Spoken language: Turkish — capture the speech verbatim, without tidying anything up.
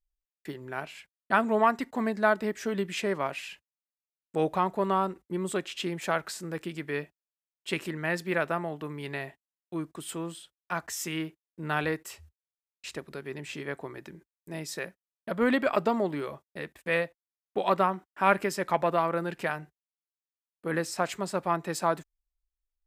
filmler. Yani romantik komedilerde hep şöyle bir şey var. Volkan Konak'ın Mimoza Çiçeğim şarkısındaki gibi çekilmez bir adam oldum yine. Uykusuz, aksi, nalet. İşte bu da benim şive komedim. Neyse. Ya böyle bir adam oluyor hep ve bu adam herkese kaba davranırken böyle saçma sapan tesadüf